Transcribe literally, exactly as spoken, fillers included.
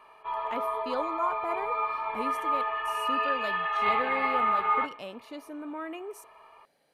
I feel a lot better. I used to get super like jittery and like pretty anxious in the mornings.